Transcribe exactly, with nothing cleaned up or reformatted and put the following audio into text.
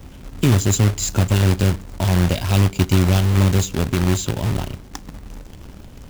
It was also discovered later on that Hello Kitty run models were being resold online.